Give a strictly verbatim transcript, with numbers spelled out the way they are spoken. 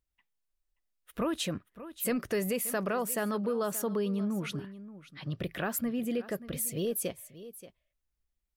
Впрочем, тем, кто здесь собрался, оно было особо и не нужно. Они прекрасно видели, как при свете